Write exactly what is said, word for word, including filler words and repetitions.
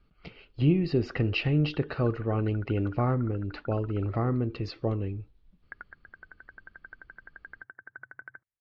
Users can change the code running the environment while the environment is running.